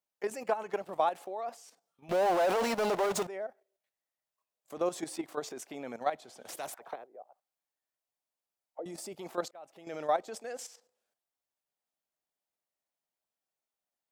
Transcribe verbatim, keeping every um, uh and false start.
Isn't God going to provide for us more readily than the birds of the air? For those who seek first his kingdom and righteousness, that's the caveat. Are you seeking first God's kingdom and righteousness?